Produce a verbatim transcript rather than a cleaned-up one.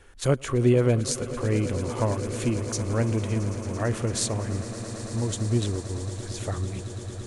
Such were the events that preyed on the heart of Felix and rendered him, when I first saw him, the most miserable of his family.